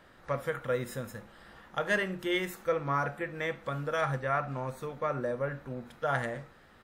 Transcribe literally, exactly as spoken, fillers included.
Perfect resistance है। अगर in case कल मार्केट ने पंद्रह हजार नौ सौ का लेवल टूटता है